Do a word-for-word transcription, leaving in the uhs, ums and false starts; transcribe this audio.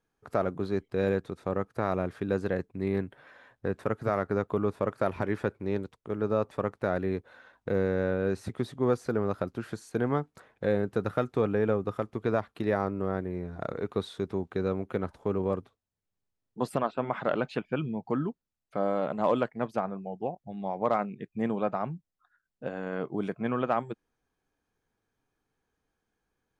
اتفرجت على الجزء التالت، واتفرجت على الفيل الازرق اتنين. اتفرجت على كده كله، اتفرجت على الحريفه اتنين، كل ده اتفرجت عليه. آه، سيكو سيكو بس اللي ما دخلتوش في السينما. آه، انت دخلته ولا ايه؟ لو دخلته كده احكي لي عنه، يعني ايه قصته وكده، ممكن ادخله برضه. بص، انا عشان ما احرقلكش الفيلم كله، فانا هقول لك نبذه عن الموضوع. هم عباره عن اتنين ولاد عم، آه والاتنين ولاد عم